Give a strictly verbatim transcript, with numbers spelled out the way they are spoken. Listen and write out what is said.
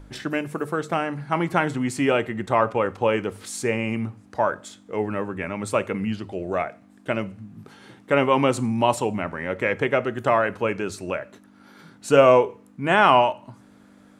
instrument for the first time, how many times do we see like a guitar player play the same parts over and over again, almost like a musical rut, kind of, kind of almost muscle memory? Okay, I pick up a guitar, I play this lick. So now